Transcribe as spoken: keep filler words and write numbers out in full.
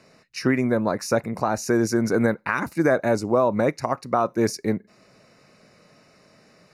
treating them like second-class citizens. And then after that as well, Meg talked about this in